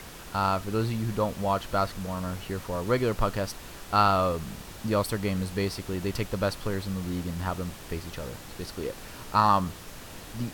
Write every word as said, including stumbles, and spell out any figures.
Uh, for those of you who don't watch basketball and are here for our regular podcast, uh, the All-Star Game is basically they take the best players in the league and have them face each other. That's basically it. Um, the